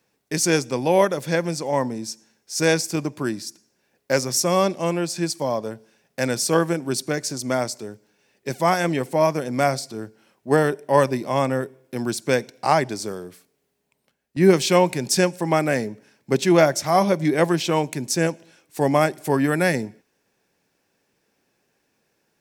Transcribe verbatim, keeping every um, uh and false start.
It says, the Lord of heaven's armies says to the priest, as a son honors his father and a servant respects his master, if I am your father and master, where are the honor and respect I deserve? You have shown contempt for my name, but you ask, how have you ever shown contempt for my for your name?